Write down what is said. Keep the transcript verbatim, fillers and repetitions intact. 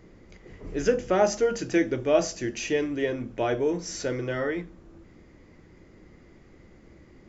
Is it faster to take the bus to Chen Lien Bible Seminary?